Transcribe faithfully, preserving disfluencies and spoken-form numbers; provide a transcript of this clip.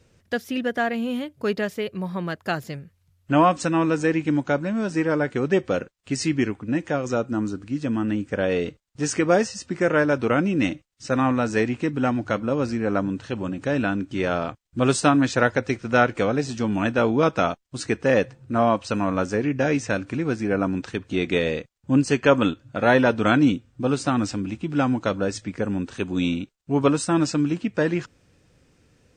तफसील बता रहे हैं कोयटा से मोहम्मद कासिम। नवाब सनाउल्लाह ज़हरी के मुकाबले में वज़ीर आला के ओहदे पर किसी भी रुकन ने कागजात नामजदगी जमा नहीं कराए, जिसके बायस स्पीकर रायला दुरानी ने सनाउल्लाह ज़हरी के बिला मुकाबला वज़ीर आला मुंतखब होने का ऐलान किया। बलूचिस्तान में शराकत इक़्तिदार के हवाले से जो मुआहदा हुआ था उसके तहत नवाब सनाउल्लाह ज़हरी ढाई साल के लिए वज़ीर आला मुंतखब किए गए। उनसे कबल रायला दुरानी बलूचिस्तान असम्बली की बिला मुकाबला स्पीकर मुंतखब हुई। वो बलूचिस्तान असम्बली की पहली